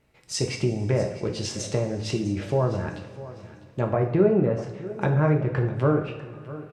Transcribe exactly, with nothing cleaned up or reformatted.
sixteen bit, which is the standard C D format. Now by doing this, I'm having to convert